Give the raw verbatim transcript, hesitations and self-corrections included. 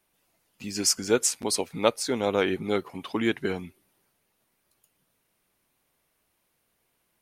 Dieses Gesetz muss auf nationaler Ebene kontrolliert werden.